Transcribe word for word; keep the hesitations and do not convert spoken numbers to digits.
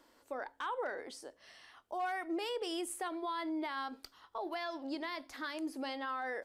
for hours. Or maybe someone, uh, oh well, you know, at times when our